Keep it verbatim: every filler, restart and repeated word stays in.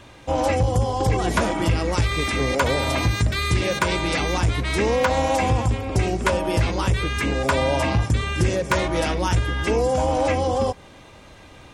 Oh, baby, I like it raw. Yeah, baby, I like it raw. Oh, baby, I like it raw. Yeah, baby, I like it raw.